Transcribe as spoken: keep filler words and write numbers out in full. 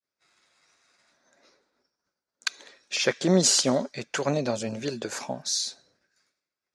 Chaque émission est tournée dans une ville de France.